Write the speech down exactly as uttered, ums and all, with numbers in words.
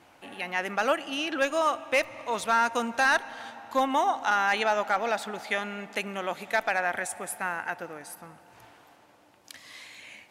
y añaden valor. Y luego Pep os va a contar cómo ha llevado a cabo la solución tecnológica para dar respuesta a todo esto.